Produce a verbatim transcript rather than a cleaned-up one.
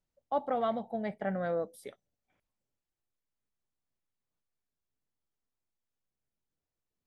o probamos con esta nueva opción.